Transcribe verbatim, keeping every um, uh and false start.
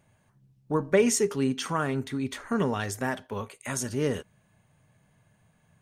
We're basically trying to eternalize that book as it is.